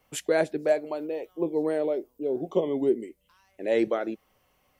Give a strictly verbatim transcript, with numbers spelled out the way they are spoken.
scratch the back of my neck, look around like, yo, who coming with me? And everybody